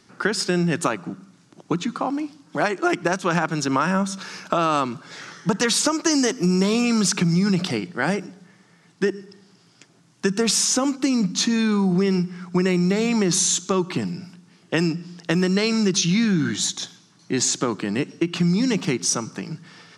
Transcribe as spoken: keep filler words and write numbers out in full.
Kristen, it's like, what'd you call me? Right? Like that's what happens in my house. Um, but there's something that names communicate, right? That that there's something to when when a name is spoken and and the name that's used is spoken. It, it communicates something.